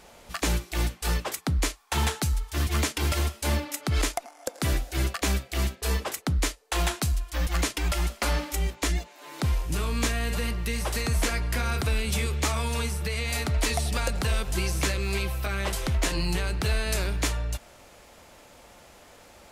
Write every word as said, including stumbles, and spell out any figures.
Distance I cover, you always there. Just rather, please let me find another.